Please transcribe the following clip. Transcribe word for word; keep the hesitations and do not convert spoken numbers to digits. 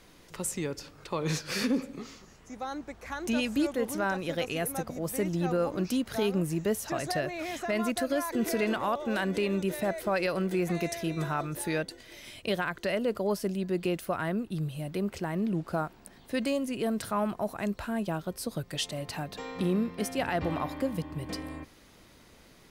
passiert. Toll. Die Beatles waren ihre erste große Liebe und die prägen sie bis heute, wenn sie Touristen zu den Orten, an denen die Fab Four ihr Unwesen getrieben haben, führt. Ihre aktuelle große Liebe gilt vor allem ihm hier, dem kleinen Luca, für den sie ihren Traum auch ein paar Jahre zurückgestellt hat. Ihm ist ihr Album auch gewidmet.